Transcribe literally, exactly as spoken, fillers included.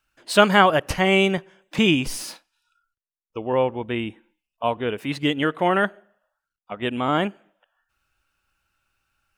somehow attain peace, the world will be all good. If he's getting your corner, I'll get mine.